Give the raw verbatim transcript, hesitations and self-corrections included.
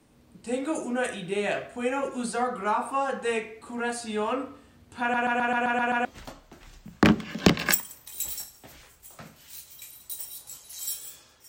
Tengo una idea. ¿Puedo usar grafa de curación para...